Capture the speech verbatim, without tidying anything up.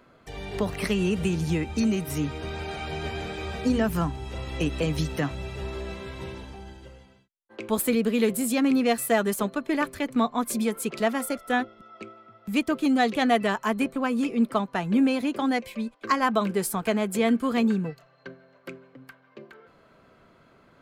pour créer des lieux inédits, innovants et invitants. Pour célébrer le dixième anniversaire de son populaire traitement antibiotique Lavaceptin, Vitoquinol Canada a déployé une campagne numérique en appui à la Banque de sang canadienne pour animaux.